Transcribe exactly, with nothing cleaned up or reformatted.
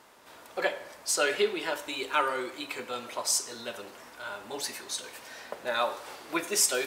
Okay, so here we have the Arrow EcoBurn Plus eleven uh, multi-fuel stove. Now, with this stove,